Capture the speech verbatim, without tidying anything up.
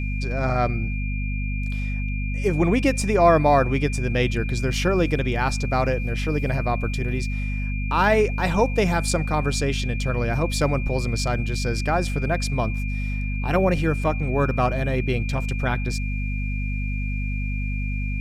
um, if when we get to the R M R and we get to the major, because they're surely going to be asked about it and they're surely going to have opportunities, I, I hope they have some conversation internally. I hope someone pulls them aside and just says, guys, for the next month, I don't want to hear a fucking word about N A being tough to practice